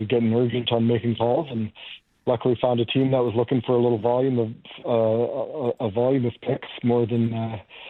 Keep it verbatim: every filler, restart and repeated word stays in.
getting urgent on making calls, and luckily found a team that was looking for a little volume of uh, a, a volume of picks more than uh,